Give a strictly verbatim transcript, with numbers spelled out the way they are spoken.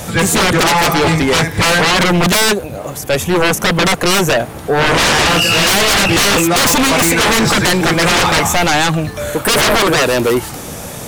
किसी होती है। और मुझे स्पेशली हॉर्स का बड़ा क्रेज है और स्पेशली इस इवेंट को अटेंड करने का मैं पाकिस्तान आया हूँ। तो कैसे कॉल कर रहे हैं भाई?